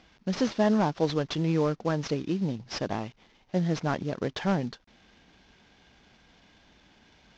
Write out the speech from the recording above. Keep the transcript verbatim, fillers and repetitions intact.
"Missus Van Raffles went to New York Wednesday evening," said I, "and has not yet returned."